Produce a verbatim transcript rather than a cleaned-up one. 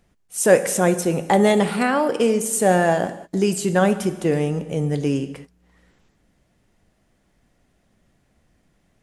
So exciting. And then how is uh, Leeds United doing in the league?